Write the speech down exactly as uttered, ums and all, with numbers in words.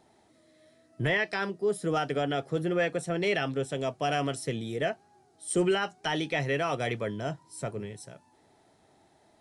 नयाँ कामको सुरुवात गर्न खोज्नुभएको छ भने राम्रोसँग परामर्श लिएर शुभ लाभ तालिका हेरेर अगाडि बढ्न सक्नुहुनेछ।